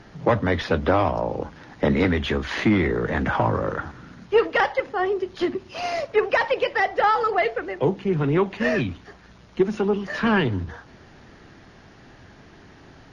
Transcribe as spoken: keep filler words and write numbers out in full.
What makes a doll an image of fear and horror? You've got to find it, Jimmy. You've got to get that doll away from him. Okay, honey, okay. Give us a little time.